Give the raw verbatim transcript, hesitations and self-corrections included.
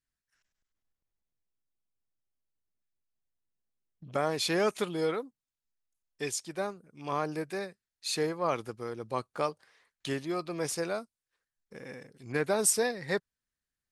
Ben şeyi hatırlıyorum. Eskiden mahallede şey vardı, böyle bakkal geliyordu mesela. E, nedense hep